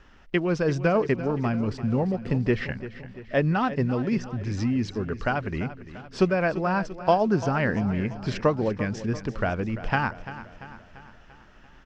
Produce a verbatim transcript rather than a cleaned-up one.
It was as though it were my most normal condition, and not in the least disease or depravity, so that at last all desire in me to struggle against this depravity passed.